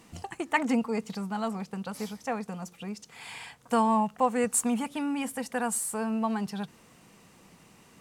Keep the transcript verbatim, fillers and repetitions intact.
I tak dziękuję Ci, że znalazłeś ten czas i że chciałeś do nas przyjść. To powiedz mi, w jakim jesteś teraz momencie? Że